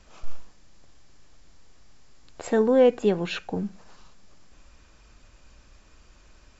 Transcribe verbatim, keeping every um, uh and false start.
целуя девушку